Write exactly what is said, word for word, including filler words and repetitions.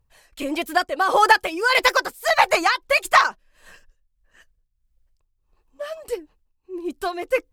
現実だって魔法だって言われたことすべてやってきた。なんで認めて